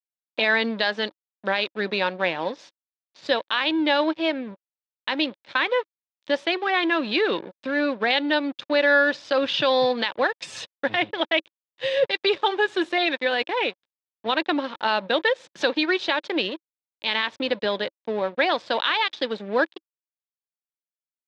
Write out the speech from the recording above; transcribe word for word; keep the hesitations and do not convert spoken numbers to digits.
Aaron doesn't write Ruby on Rails. So I know him, I mean, kind of the same way I know you, through random Twitter social networks, right? Mm-hmm. Like, it'd be almost the same if you're like, hey, want to come uh, build this? So he reached out to me and asked me to build it for Rails. So I actually was working